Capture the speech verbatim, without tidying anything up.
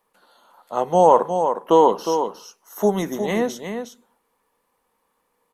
Amor, tos, fum i diners...